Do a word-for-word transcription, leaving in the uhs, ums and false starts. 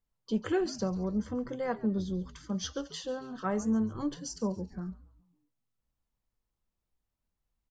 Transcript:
Die Klöster wurden von Gelehrten besucht, von Schriftstellern, Reisenden und Historikern.